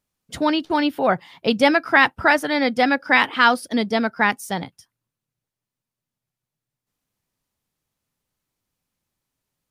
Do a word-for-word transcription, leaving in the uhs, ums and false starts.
twenty twenty-four, a Democrat president, a Democrat House, and a Democrat Senate.